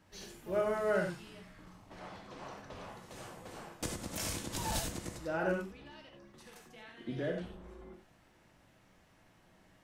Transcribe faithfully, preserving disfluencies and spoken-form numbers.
Where, where, where? Got him. You dead?